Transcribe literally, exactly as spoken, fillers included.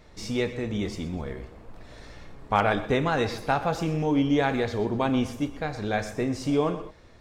siete diecinueve. Para el tema de estafas inmobiliarias o urbanísticas, la extensión